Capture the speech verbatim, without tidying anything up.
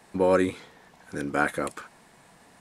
body, and then back up.